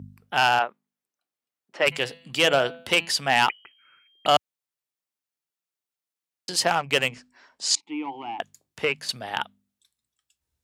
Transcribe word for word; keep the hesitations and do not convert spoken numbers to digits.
uh, take a get a Pix map. Uh, this is how I'm going to steal that Pix map.